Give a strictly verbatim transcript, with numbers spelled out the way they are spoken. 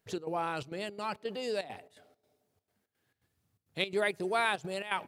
to the wise men not to do that. And he dragged the wise men out